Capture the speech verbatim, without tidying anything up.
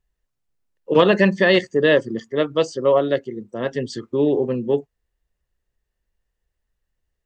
ولا كان في اي اختلاف. الاختلاف بس اللي هو قال لك الامتحانات ام سي كيو اوبن بوك.